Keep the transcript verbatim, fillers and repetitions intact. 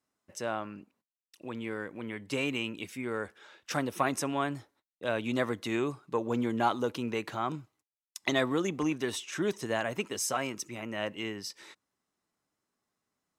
Um, when you're when you're dating, if you're trying to find someone, uh, you never do. But when you're not looking, they come. And I really believe there's truth to that. I think the science behind that is